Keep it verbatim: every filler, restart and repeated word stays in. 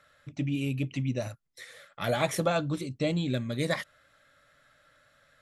جبت بيه ايه؟ جبت بيه ذهب. على عكس بقى الجزء التاني لما جيت